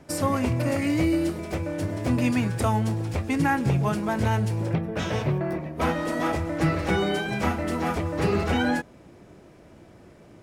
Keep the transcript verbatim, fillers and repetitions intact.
So okay, give me tongue, me nan me bun banan.